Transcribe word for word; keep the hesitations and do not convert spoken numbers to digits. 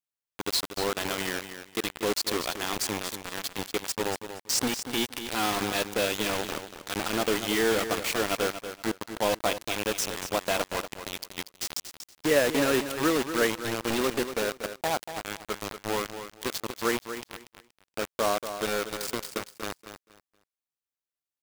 this award. I know you're getting close to announcing those winners. Can you give us a little sneak peek um, at uh, you know an, another year of, I'm sure, another group of qualified candidates and what that award can mean to you? Yeah, you know, it's really great. You know, when you look at the, the path of the award, just a great across the, the system.